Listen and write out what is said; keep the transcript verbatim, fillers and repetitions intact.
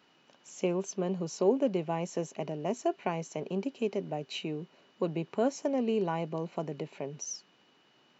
Salesmen who sold the devices at a lesser price than indicated by Chew would be personally liable for the difference.